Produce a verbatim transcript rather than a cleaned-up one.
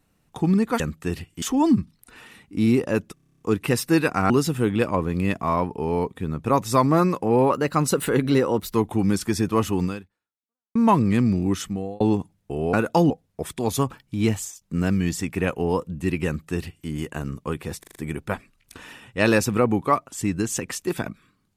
kommunikasjon. I et orkester er alle selvfølgelig avhengig av å kunne prate sammen, og det kan selvfølgelig oppstå komiske situasjoner. Mange morsmål og er alle, ofte også gjestende musikere og dirigenter i en orkestergruppe. Jeg leser fra boka side sekstifem.